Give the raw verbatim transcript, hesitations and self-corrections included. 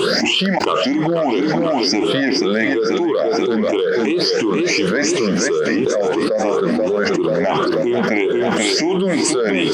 Schimba turbulence vier ligatura entre estudianți și vestințării, autostrada București-Urmea, între sudul țării